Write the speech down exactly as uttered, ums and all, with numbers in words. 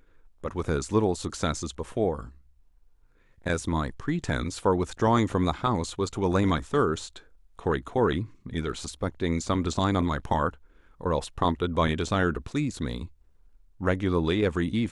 but with as little success as before. As my pretense for withdrawing from the house was to allay my thirst, Kory Kory, either suspecting some design on my part, or else prompted by a desire to please me, regularly every evening